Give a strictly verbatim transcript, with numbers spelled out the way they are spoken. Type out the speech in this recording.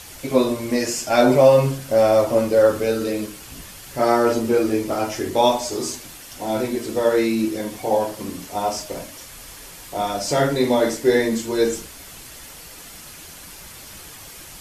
people miss out on uh, when they're building cars and building battery boxes. I think it's a very important aspect. Uh, certainly my experience with